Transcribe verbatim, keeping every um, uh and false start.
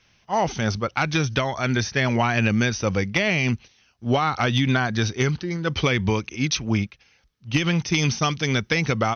offense, but I just don't understand why in the midst of a game, why are you not just emptying the playbook each week, giving teams something to think about?